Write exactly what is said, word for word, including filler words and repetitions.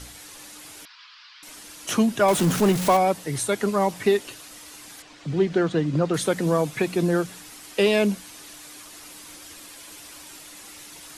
two thousand twenty-five, a second round pick. I believe there's another second round pick in there. And